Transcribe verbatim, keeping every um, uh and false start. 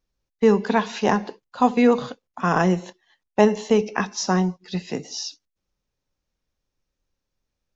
Bywgraffiad cofiwch a oedd Benthyg Atsain Griffiths.